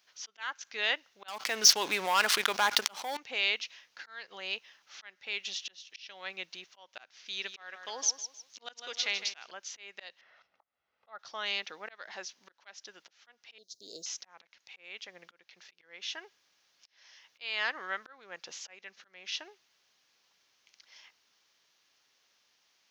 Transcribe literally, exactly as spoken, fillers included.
So that's good. Welcome is what we want. If we go back to the home page, currently front page is just showing a default that feed of articles. Let's go change that. Let's say that our client or whatever has requested that the front page be a static page. I'm going to go to configuration. And remember, we went to site information.